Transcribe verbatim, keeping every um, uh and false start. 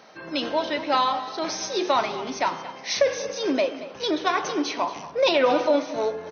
民国水票受西方的影响，设计精美，印刷精巧，内容丰富，